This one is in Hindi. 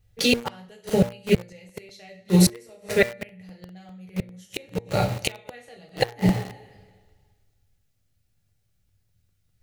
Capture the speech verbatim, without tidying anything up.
की आदत होने की वजह से शायद दूसरे सॉफ्टवेयर में ढलना मेरे लिए मुश्किल होगा। क्या आपको ऐसा लगता है?